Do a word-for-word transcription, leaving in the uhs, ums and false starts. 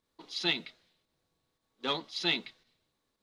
Sink. Don't sink.